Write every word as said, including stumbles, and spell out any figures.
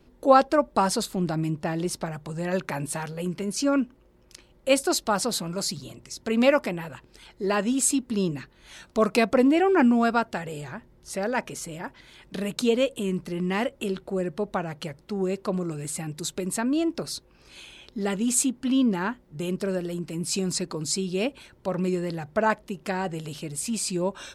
cuatro pasos fundamentales para poder alcanzar la intención. Estos pasos son los siguientes. Primero que nada, la disciplina, porque aprender una nueva tarea, sea la que sea, requiere entrenar el cuerpo para que actúe como lo desean tus pensamientos. La disciplina dentro de la intención se consigue por medio de la práctica, del ejercicio,